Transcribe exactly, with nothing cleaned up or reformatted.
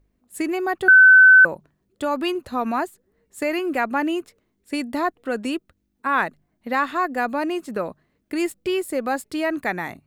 ᱥᱤᱱᱮᱢᱟᱴᱳᱜᱨᱟᱯᱷᱟᱨ ᱫᱚ ᱴᱚᱵᱤᱱ ᱛᱷᱚᱢᱟᱥ, ᱥᱮᱨᱮᱧ ᱜᱟᱵᱟᱱᱤᱡ ᱥᱤᱫᱽᱫᱟᱨᱛᱷᱚ ᱯᱨᱚᱫᱤᱯ ᱟᱨ ᱨᱟᱦᱟ ᱜᱟᱵᱟᱱᱤᱡ ᱫᱚ ᱠᱨᱤᱥᱴᱤ ᱥᱮᱵᱟᱥᱴᱤᱭᱟᱱ ᱠᱟᱱᱟᱭ ᱾